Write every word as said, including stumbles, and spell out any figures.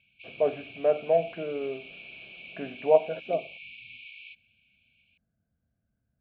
C'est pas juste maintenant que, que je dois faire ça.